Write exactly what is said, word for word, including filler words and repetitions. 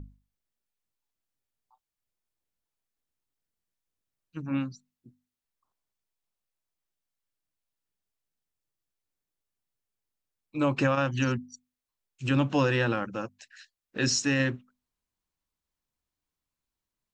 Ujú. No, que va, yo, yo no podría, la verdad. Este,